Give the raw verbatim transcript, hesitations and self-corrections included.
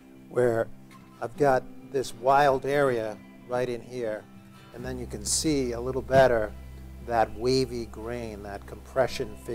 where I've got this wild area right in here, and then you can see a little better that wavy grain, that compression figure.